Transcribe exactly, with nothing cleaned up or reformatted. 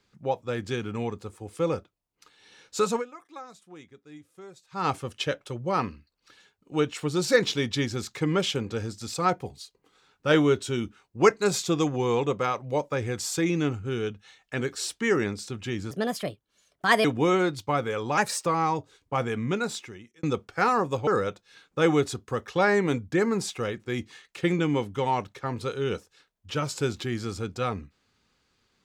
what they did in order to fulfill it. So, so we looked last week at the first half of chapter one, which was essentially Jesus' commission to his disciples. They were to witness to the world about what they had seen and heard and experienced of Jesus' ministry. By their words, by their lifestyle, by their ministry, in the power of the Holy Spirit, they were to proclaim and demonstrate the kingdom of God come to earth, just as Jesus had done.